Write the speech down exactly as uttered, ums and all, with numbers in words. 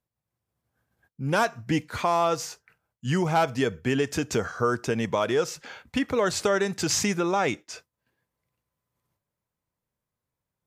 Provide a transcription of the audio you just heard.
Not because you have the ability to hurt anybody else. People are starting to see the light.